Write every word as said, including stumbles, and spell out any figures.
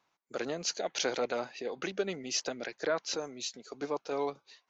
Brněnská přehrada je oblíbeným místem rekreace místních obyvatel